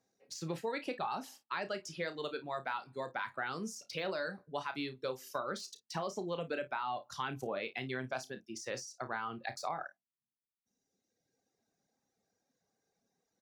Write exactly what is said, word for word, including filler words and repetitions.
So before we kick off, I'd like to hear a little bit more about your backgrounds. Taylor, we'll have you go first. Tell us a little bit about Convoy and your investment thesis around X R.